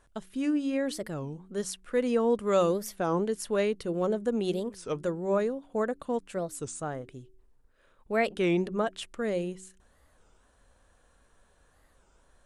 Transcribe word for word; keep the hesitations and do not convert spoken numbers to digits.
A few years ago, this pretty old rose found its way to one of the meetings of the Royal Horticultural Society, where it gained much praise.